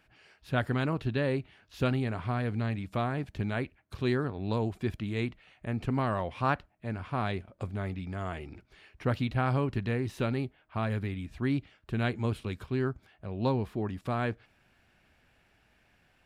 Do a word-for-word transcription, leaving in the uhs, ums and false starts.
Sacramento today, sunny and a high of ninety-five. Tonight, clear, low fifty-eight. And tomorrow, hot and a high of ninety-nine. Truckee, Tahoe today, sunny, high of eighty-three. Tonight, mostly clear, and a low of forty-five.